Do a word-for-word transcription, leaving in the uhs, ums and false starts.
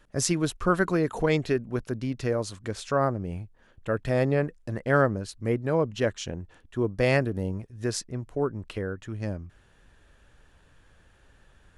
As he was perfectly acquainted with the details of gastronomy, D'Artagnan and Aramis made no objection to abandoning this important care to him.